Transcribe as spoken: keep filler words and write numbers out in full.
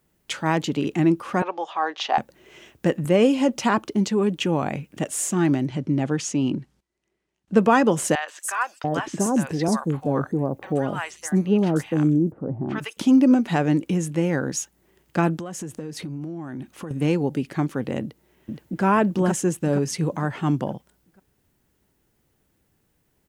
tragedy, and incredible hardship, but they had tapped into a joy that Simon had never seen. The Bible says God blesses, God those, blesses who are poor, those who are poor and realize their, and need, realize for their need for Him. For the kingdom of heaven is theirs. God blesses those who mourn, for they will be comforted. God blesses those who are humble.